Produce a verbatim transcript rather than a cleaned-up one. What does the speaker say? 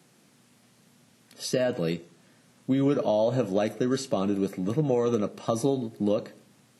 Sadly, we would all have likely responded with little more than a puzzled look